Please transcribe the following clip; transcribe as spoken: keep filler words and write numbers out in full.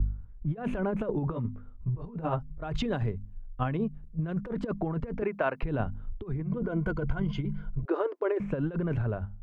या सणाचा उगम बहुधा प्राचीन आहे आणि नंतरच्या कोणत्या तरी तारखेला तो हिंदू दंतकथांशी गहनपणे संलग्न झाला.